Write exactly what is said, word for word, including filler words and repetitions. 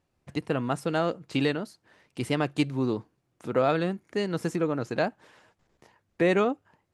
artistas de los más sonados chilenos, que se llama Kid Voodoo. Probablemente, no sé si lo conocerá, pero